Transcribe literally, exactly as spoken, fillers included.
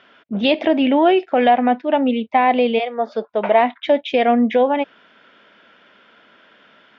Dietro di lui, con l'armatura militare e l'elmo sotto braccio, c'era un giovane